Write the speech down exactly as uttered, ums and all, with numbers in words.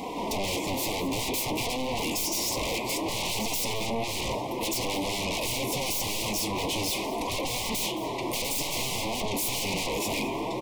Everything sounds, which is